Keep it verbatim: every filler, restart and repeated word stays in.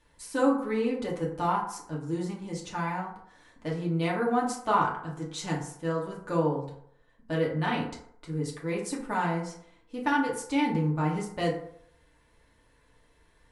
so grieved at the thoughts of losing his child that he never once thought of the chest filled with gold. But at night, to his great surprise, he found it standing by his bed.